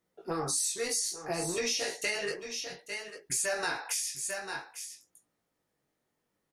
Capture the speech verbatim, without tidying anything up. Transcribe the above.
En Suisse, à Neuchâtel, Neuchâtel, Xamax, Xamax.